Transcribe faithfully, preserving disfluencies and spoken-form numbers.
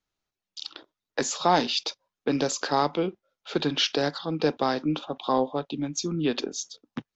Es reicht, wenn das Kabel für den stärkeren der beiden Verbraucher dimensioniert ist.